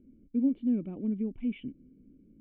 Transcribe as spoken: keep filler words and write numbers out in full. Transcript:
We want to know about one of your patients.